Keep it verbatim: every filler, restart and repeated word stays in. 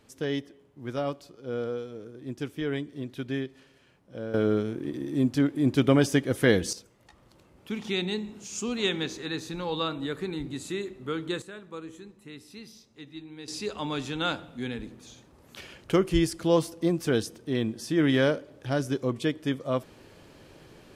state without uh, interfering into the uh, into into domestic affairs. Türkiye'nin Suriye meselesine olan yakın ilgisi bölgesel barışın tesis edilmesi amacına yöneliktir. Turkey's close interest in Syria has the objective of